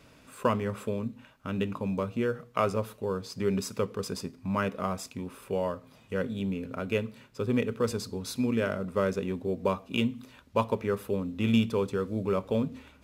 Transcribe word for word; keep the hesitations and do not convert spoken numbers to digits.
from your phone, and then come back here, as of course during the setup process it might ask you for your email again. So to make the process go smoothly, I advise that you go back in, back up your phone, delete out your Google account,